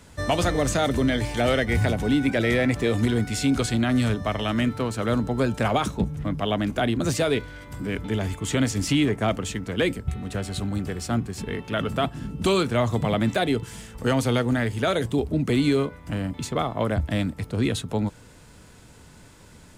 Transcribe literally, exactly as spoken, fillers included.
Vamos a conversar con una legisladora que deja la política. La idea en este dos mil veinticinco, cien años del Parlamento, es hablar un poco del trabajo parlamentario, más allá de, de, de las discusiones en sí, de cada proyecto de ley, que, que muchas veces son muy interesantes, eh, claro está, todo el trabajo parlamentario. Hoy vamos a hablar con una legisladora que estuvo un periodo, eh, y se va ahora en estos días, supongo,